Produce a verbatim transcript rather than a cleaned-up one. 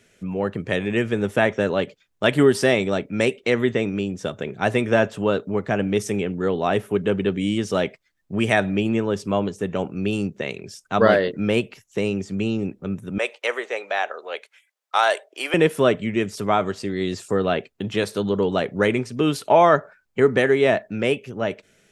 more competitive in the fact that like like you were saying, like make everything mean something. I think that's what we're kind of missing in real life with W W E is like we have meaningless moments that don't mean things. I'm right. like make things mean, make everything matter. Like I even if like you did Survivor Series for like just a little like ratings boost, or here better yet, make like